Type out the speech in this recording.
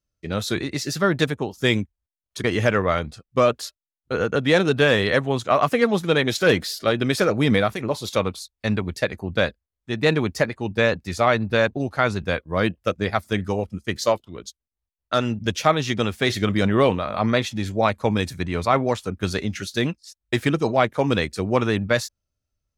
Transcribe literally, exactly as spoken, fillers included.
You know, so it's, it's a very difficult thing to get your head around. But at, at the end of the day, everyone's, I think everyone's going to make mistakes. Like the mistake that we made, I think lots of startups end up with technical debt. They end up with technical debt, design debt, all kinds of debt, right? That they have to go off and fix afterwards. And the challenge you're going to face is going to be on your own. I mentioned these Y Combinator videos. I watched them because they're interesting. If you look at Y Combinator, what are they investing